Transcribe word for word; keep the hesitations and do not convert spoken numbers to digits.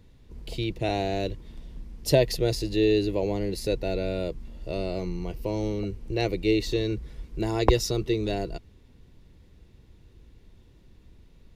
keypad, text messages if I wanted to set that up, um, my phone, navigation. Now I guess something that